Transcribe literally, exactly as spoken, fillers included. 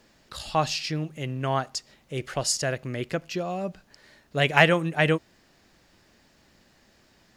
costume and not a prosthetic makeup job. Like I don't I don't